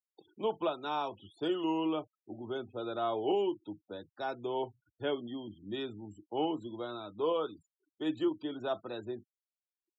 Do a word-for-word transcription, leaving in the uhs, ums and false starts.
No Planalto, sem Lula, o governo federal, outro pecador, reuniu os mesmos onze governadores, pediu que eles apresentem